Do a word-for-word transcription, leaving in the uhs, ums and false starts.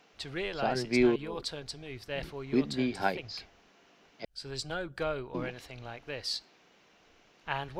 to realise it's now your turn to move, therefore your turn to think. So there's no go or anything like this. And